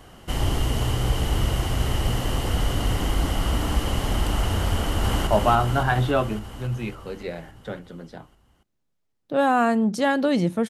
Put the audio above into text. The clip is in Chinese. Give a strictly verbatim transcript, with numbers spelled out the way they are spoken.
好吧，那还是要跟跟自己和解。照你这么讲，对啊，你既然都已经分